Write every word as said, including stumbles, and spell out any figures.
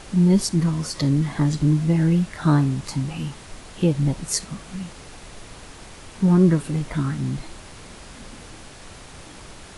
Miss Dalston has been very kind to me, he admitted slowly. Wonderfully kind.